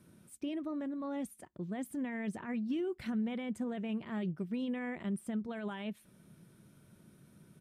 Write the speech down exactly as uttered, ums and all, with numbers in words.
Sustainable Minimalist listeners, are you committed to living a greener and simpler life?